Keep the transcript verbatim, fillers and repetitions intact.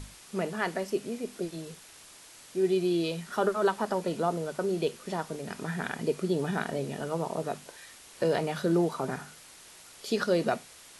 เหมือนผ่านไปสิบยี่สิบปีอยู่ดีๆเขาโดนลักพาตัวไปอีกรอบนึงแล้วก็มีเด็กผู้ชายคนหนึ่งอะมาหาเด็กผู้หญิงมาหาอะไรเงี้ยแล้วก็บอกว่าแบบเอออันนี้คือลูกเขานะที่เคยแบบ